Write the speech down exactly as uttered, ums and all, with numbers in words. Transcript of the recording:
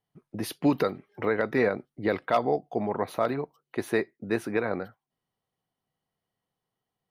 Disputan, regatean, y al cabo como rosario que se desgrana.